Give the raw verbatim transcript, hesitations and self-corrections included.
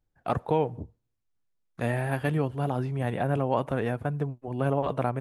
ارقام. آه غالي والله العظيم، يعني انا لو اقدر يا فندم، والله لو اقدر اعمل